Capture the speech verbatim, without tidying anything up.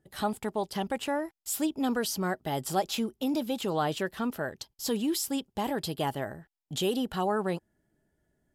Comfortable temperature? Sleep Number Smart Beds let you individualize your comfort so you sleep better together. J D Power ranks